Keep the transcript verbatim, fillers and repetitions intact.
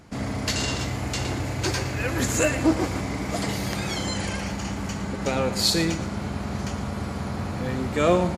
Everything. About at sea. There you go.